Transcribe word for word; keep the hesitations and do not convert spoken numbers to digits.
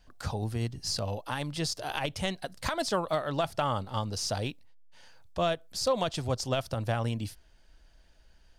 COVID. So I'm just, I tend, comments are, are left on on the site, but so much of what's left on Valley Indy